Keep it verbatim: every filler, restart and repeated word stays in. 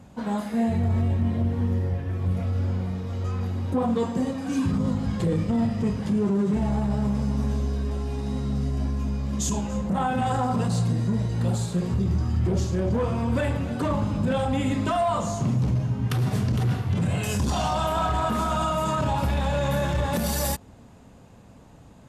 Cuando te digo que no te quiero ya, son palabras que nunca sentí, que se vuelven contra mí dos.